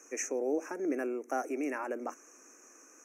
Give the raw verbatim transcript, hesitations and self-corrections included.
شروحا من القائمين على المحكمة